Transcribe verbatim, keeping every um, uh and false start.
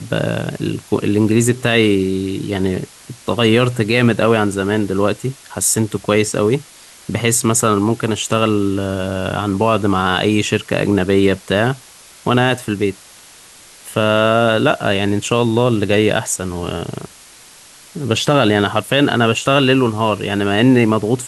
الك- الانجليزي بتاعي يعني اتغيرت جامد قوي عن زمان، دلوقتي حسنته كويس قوي، بحيث مثلا ممكن اشتغل آه، عن بعد مع اي شركة اجنبية بتاع وانا قاعد في البيت. فلا يعني ان شاء الله اللي جاي احسن، وبشتغل يعني حرفيا انا بشتغل ليل ونهار، يعني مع اني مضغوط